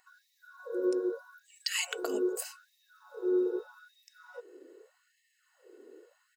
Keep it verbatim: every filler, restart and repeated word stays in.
deinen Kopf.